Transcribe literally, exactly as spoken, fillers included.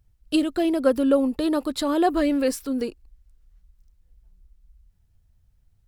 ఇరుకైన గదుల్లో ఉంటే నాకు చాలా భయం వేస్తుంది.